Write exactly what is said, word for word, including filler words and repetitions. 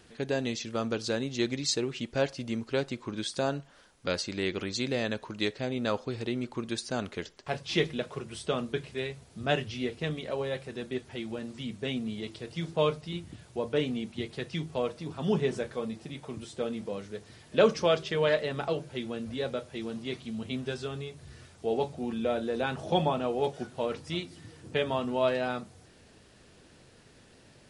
کەدا نێچیروان بەرزانی جێگری سەرۆکی پارتی دیموکراتی کوردستان باسی لە یەکڕێزی لایەنە کوردیەکانی ناوخۆی هەرێمی کوردستان کرد. هەرچیەک لە کوردستان بکرێ مەرجی یەکەمی ئەوەیە کە دەبێ پەیوەندی بینی یەکەتی و پارتی و بینی یەکەتی و پارتی و هەموو هێزەکانی تری کوردستانی باش بێ. لەو چوارچێوەیە ئێمە ئەو پەیوەندیە بە پەیوەندیەکی مهم دەزانین و وەکو لەلایەن خۆمانەوە وەکو پارتی پێمان وایە